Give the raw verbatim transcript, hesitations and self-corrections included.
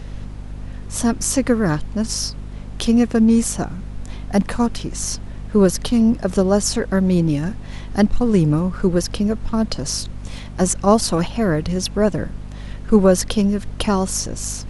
Sampsigeratnus, king of Emesa, and Cotys, who was king of the Lesser Armenia, and Polemo, who was king of Pontus, as also Herod his brother, who was king of Chalcis.